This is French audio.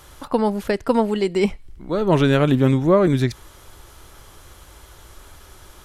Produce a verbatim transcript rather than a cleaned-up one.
Comment vous faites? Comment vous l'aidez? Ouais, bah en général, il vient nous voir, il nous explique.